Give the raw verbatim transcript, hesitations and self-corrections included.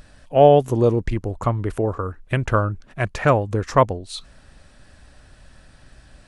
All the little people come before her, in turn, and tell their troubles.